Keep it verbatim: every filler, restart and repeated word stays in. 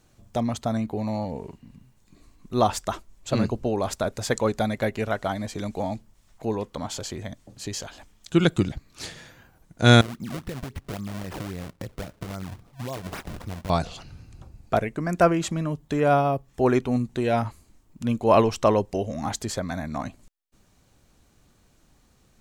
tämmöistä niin kuin lasta, se on mm. niin kuin puulasta, että sekoittaa ne kaikki raaka-aine silloin, kun on kuluttamassa siihen sisälle. Kyllä, kyllä. Äh, miten pitkään menee siihen, että tämän valmistamisen vailla? Parikymmentäviisi minuuttia, puoli tuntia, niin kuin alusta loppuun asti se menee noin.